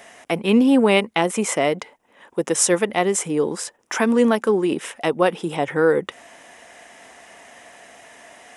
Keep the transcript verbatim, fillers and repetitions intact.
And in he went, as he said, with the servant at his heels, trembling like a leaf at what he had heard.